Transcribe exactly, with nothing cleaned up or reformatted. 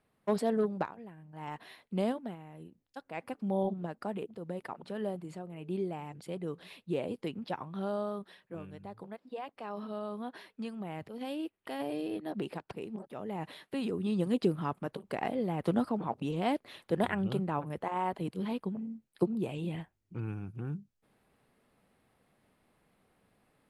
Cô sẽ luôn bảo rằng là nếu mà tất cả các môn mà có điểm từ B cộng trở lên thì sau này đi làm sẽ được dễ tuyển chọn hơn, rồi người ta cũng đánh giá cao hơn á. Nhưng mà tôi thấy cái nó bị khập khiễng một chỗ là ví dụ như những cái trường hợp mà tôi kể là tụi nó không học gì hết, tụi nó ăn Ừ. trên đầu người ta thì tôi thấy cũng cũng vậy à. Ừ.